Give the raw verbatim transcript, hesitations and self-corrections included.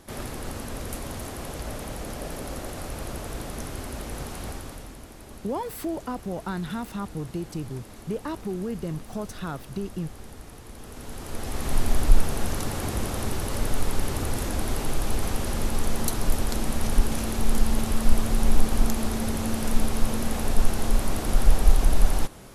One full apple and half apple dey table. The apple wey dem cut half dey in.